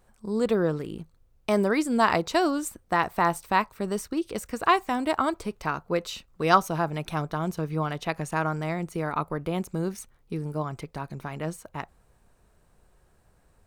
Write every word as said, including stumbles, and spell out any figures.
literally. And the reason that I chose that fast fact for this week is because I found it on TikTok, which we also have an account on. So if you want to check us out on there and see our awkward dance moves, you can go on TikTok and find us at